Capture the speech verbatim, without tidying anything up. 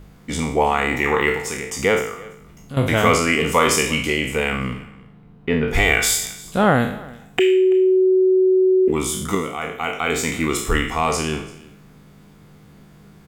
reason why they were able to get together. Okay. Because of the advice that he gave them in the past. All right. Was good. I, I, I just think he was pretty positive.